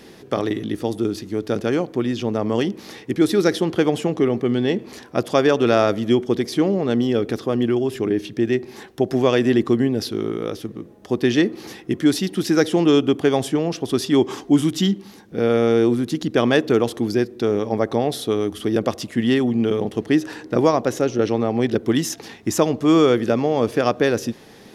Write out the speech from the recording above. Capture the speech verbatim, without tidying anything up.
par les, les forces de sécurité intérieure, police, gendarmerie, et puis aussi aux actions de prévention que l'on peut mener à travers de la vidéoprotection. On a mis quatre-vingt mille euros sur le F I P D pour pouvoir aider les communes à se, à se protéger. Et puis aussi toutes ces actions de, de prévention, je pense aussi aux, aux outils, euh, aux outils qui permettent, lorsque vous êtes en vacances, que vous soyez un particulier ou une entreprise, d'avoir un passage de la gendarmerie et de la police. Et ça, on peut évidemment faire appel à ces